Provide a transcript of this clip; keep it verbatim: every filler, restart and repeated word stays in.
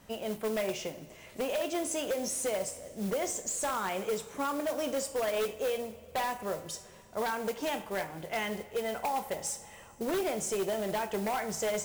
information. The agency insists this sign is prominently displayed in bathrooms, around the campground, and in an office. We didn't see them, and Doctor Martin says